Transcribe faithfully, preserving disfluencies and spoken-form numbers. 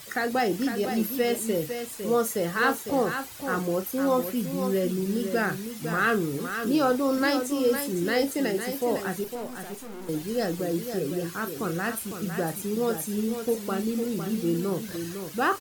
ká gba ìdíje ìfẹsẹ̀wọnsẹ̀ AFCON àmọ́ tí wọ́n fìdí rẹmi nígbà márùn-ún ní ọdún nineteen eighty, nineteen ninety-four àti Nàìjíríà gba ife ẹ̀yẹ AFCON láti ìgbà tí wọ́n ti ń kópa nínú ìdíje náà.